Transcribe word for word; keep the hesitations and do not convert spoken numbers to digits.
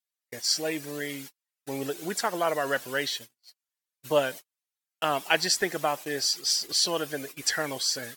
at slavery. When we look, we talk a lot about reparations, but um, I just think about this sort of in the eternal sense.